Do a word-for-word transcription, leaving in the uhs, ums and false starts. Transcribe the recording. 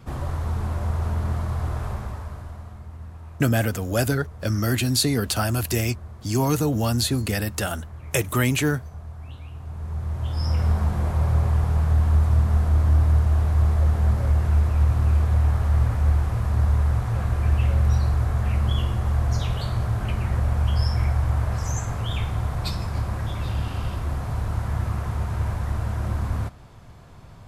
No matter the weather, emergency, or time of day, you're the ones who get it done. At Grainger,